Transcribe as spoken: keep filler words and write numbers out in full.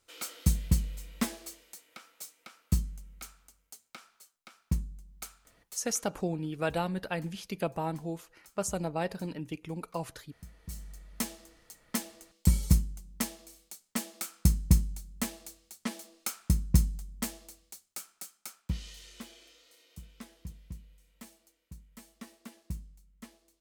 Sestaponi war damit ein wichtiger Bahnhof, was seiner weiteren Entwicklung auftrieb.